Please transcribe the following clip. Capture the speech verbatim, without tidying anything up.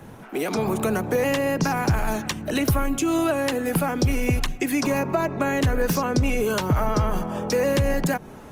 Me and mom was gonna pay back. Elephant you, elephant me. If you get bad mind, I'll be for me. Uh, uh, better.